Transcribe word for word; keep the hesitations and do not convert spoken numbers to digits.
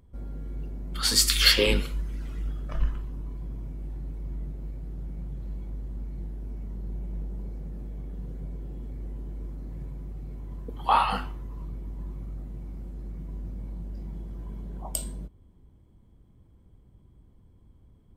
Was ist geschehen? Wow.